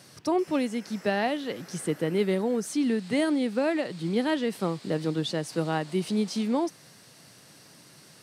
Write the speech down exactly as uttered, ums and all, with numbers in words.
Tant pour les équipages, qui cette année verront aussi le dernier vol du Mirage F un. L'avion de chasse fera définitivement